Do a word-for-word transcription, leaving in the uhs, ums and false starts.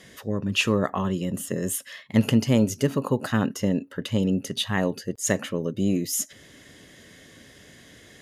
for mature audiences and contains difficult content pertaining to childhood sexual abuse.